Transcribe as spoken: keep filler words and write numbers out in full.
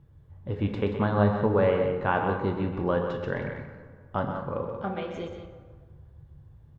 If you take my life away, God will give you blood to drink. Unquote. Amazing.